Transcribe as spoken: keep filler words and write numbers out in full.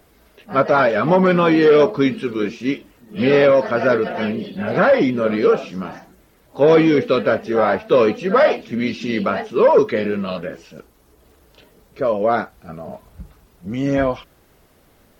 また、やもめの家を食いつぶし、見栄を飾るために長い祈りをします。こういう人たちは人一倍厳しい罰を受けるのです。今日は、あの、見栄を